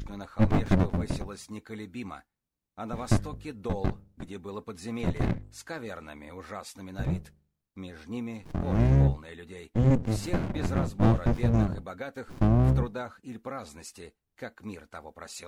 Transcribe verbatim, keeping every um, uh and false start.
на холме, что высилось неколебимо, а на востоке дол, где было подземелье, с кавернами, ужасными на вид. Меж ними поле полное людей, всех без разбора, бедных и богатых, в трудах или праздности, как мир того просил.